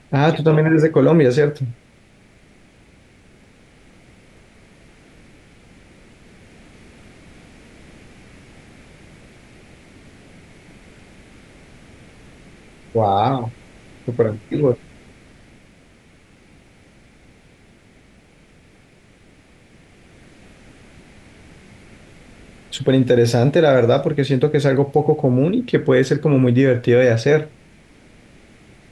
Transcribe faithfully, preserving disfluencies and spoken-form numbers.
Ah, tú también eres de Colombia, ¿cierto? Wow, súper antiguo. Súper interesante, la verdad, porque siento que es algo poco común y que puede ser como muy divertido de hacer.